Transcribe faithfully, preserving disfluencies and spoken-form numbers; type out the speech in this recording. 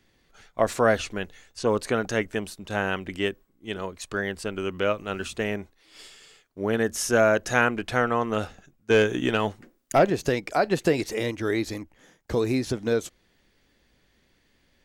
are freshmen, so it's going to take them some time to get, you know, experience under their belt and understand when it's uh, time to turn on the, the, you know. I just think I just think it's injuries and cohesiveness.